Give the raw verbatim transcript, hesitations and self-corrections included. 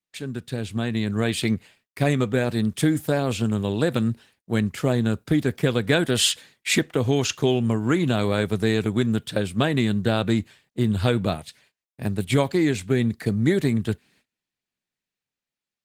to Tasmanian racing came about in two thousand eleven when trainer Peter Kelagotis shipped a horse called Marino over there to win the Tasmanian Derby in Hobart. And the jockey has been commuting to